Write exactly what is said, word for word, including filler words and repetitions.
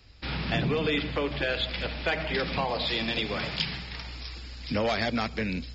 And will these protests affect your policy in any way? No, I have not been